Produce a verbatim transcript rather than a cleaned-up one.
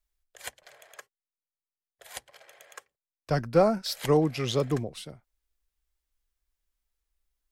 Тогда Строуджер задумался.